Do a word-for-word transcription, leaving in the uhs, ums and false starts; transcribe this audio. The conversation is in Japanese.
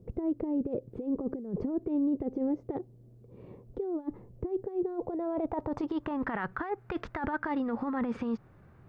大会で全国の頂点に立ちました。今日は大会が行われた栃木県から帰ってきたばかりの誉選手。